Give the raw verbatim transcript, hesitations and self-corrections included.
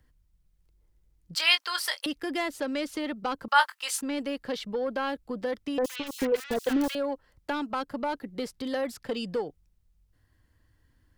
जे तुस इक गै समें सिर बक्ख बक्ख किसमें दे खशबोदार कुदरती तेल खरीदना चाह्‌दे ओ, तां बक्ख बक्ख डिस्टिलर्स खरीदो।